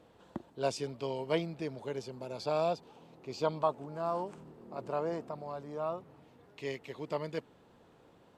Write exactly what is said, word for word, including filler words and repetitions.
las ciento veinte mujeres embarazadas que se han vacunado a través de esta modalidad que, que justamente